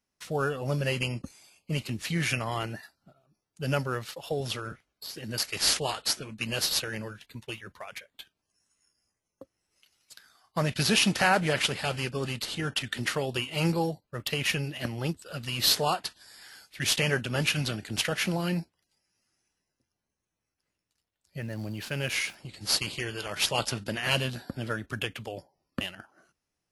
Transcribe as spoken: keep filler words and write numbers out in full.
for eliminating any confusion on uh, the number of holes, or in this case slots, that would be necessary in order to complete your project. On the Position tab, you actually have the ability to, here to control the angle, rotation, and length of the slot through standard dimensions and a construction line. And then when you finish, you can see here that our slots have been added in a very predictable manner.